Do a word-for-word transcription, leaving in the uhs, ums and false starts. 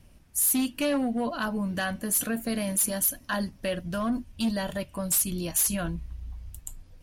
Sí que hubo abundantes referencias al perdón y la reconciliación.